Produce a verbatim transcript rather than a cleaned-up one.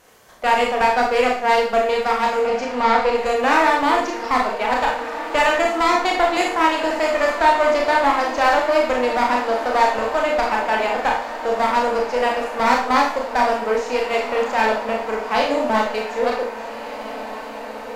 ત્યારે ધડાકાભેર અથડાયેલ બંને વાહનો નજીકમાં આવેલ ગરનાળામાં જ ખાબક્યા હતા. ત્યારે અકસ્માતને પગલે સ્થાનિકો સહિત રસ્તા પર જતા વાહન ચાલકોએ બંને વાહનમાં સવાર લોકોને બહાર કાઢ્યા હતા. તો વાહનો વચ્ચેના અકસ્માતમાં સત્તાવન વર્ષીય ટ્રેક્ટર ચાલક નટવરભાઈનું મોત નીપજ્યું હતું.